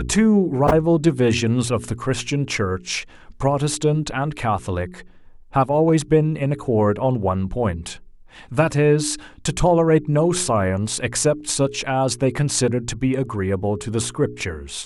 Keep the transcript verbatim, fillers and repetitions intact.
Two rival divisions of the Christian Church, Protestant and Catholic, have always been in accord on one point. That is, to tolerate no science except such as they considered to be agreeable to the Scriptures.